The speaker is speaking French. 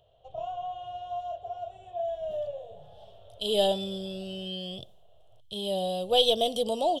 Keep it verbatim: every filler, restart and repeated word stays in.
Et, euh, et euh, ouais, il y a même des moments où